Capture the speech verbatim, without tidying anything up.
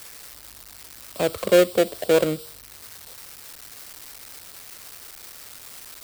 открой попкорн